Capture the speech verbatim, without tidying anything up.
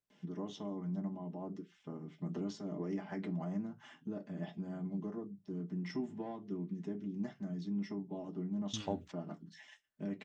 دراسة أو إننا مع بعض في في مدرسة أو أي حاجة معينة. لا، إحنا مجرد بنشوف بعض وبنتقابل إن إحنا عايزين نشوف بعض وإننا أصحاب امم. فعلا.